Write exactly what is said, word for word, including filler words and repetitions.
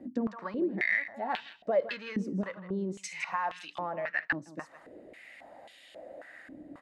don't blame her. Yeah. But it is what it means to have the honor that Elspeth